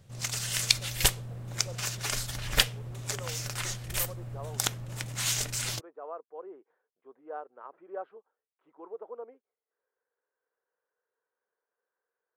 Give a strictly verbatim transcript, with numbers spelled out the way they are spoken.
যাওয়ার পরে যদি আর না ফিরে আসো কি করবো তখন আমি?